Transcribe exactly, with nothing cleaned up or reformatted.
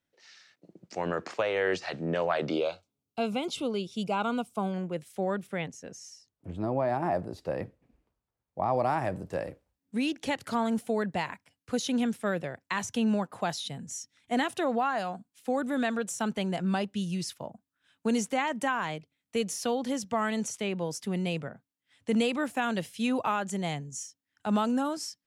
Former players had no idea. Eventually, he got on the phone with Ford Francis. There's no way I have this tape. Why would I have the tape? Reed kept calling Ford back, pushing him further, asking more questions. And after a while, Ford remembered something that might be useful. When his dad died, they'd sold his barn and stables to a neighbor. The neighbor found a few odds and ends. Among those,